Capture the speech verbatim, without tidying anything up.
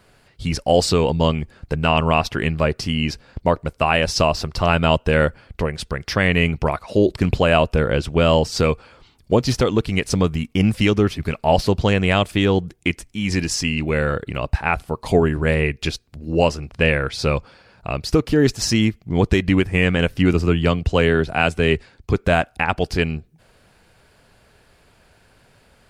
He's also among the non-roster invitees. Mark Mathias saw some time out there during spring training. Brock Holt can play out there as well. So once you start looking at some of the infielders who can also play in the outfield, it's easy to see where, you know, a path for Corey Ray just wasn't there. So I'm still curious to see what they do with him and a few of those other young players as they put that Appleton